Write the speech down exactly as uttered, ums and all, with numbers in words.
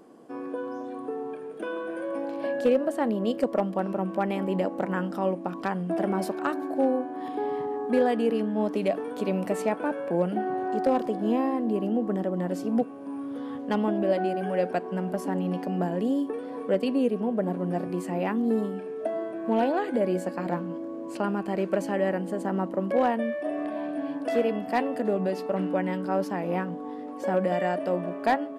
Kirim pesan ini ke perempuan-perempuan yang tidak pernah engkau lupakan, termasuk aku. Bila dirimu tidak kirim ke siapapun, itu artinya dirimu benar-benar sibuk. Namun bila dirimu dapat enam pesan ini kembali, berarti dirimu benar-benar disayangi. Mulailah dari sekarang. Selamat Hari Persaudaraan Sesama Perempuan. Kirimkan ke dua belas perempuan yang kau sayang, saudara atau bukan,